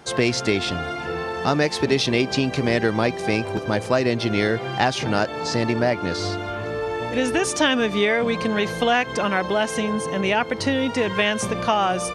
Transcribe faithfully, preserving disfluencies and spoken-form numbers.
Space Station. I'm Expedition eighteen Commander Mike Fink with my flight engineer, astronaut Sandy Magnus. It is this time of year we can reflect on our blessings and the opportunity to advance the cause